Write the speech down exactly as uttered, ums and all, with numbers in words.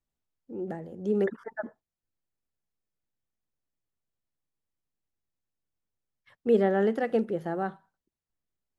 Vale, dime. Mira, la letra que empieza, va.